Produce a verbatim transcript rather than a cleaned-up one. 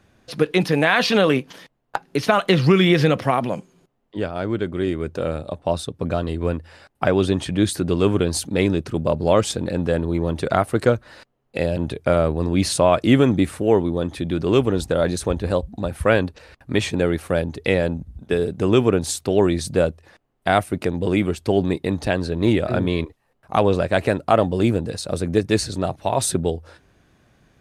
But internationally, it's not. It really isn't a problem. Yeah, I would agree with uh, Apostle Pagani. When I was introduced to deliverance mainly through Bob Larson, and then we went to Africa, and uh, when we saw, even before we went to do deliverance there, I just went to help my friend, missionary friend, and the deliverance stories that African believers told me in Tanzania. Mm. I mean, I was like, I can't, I don't believe in this. I was like, this, this is not possible.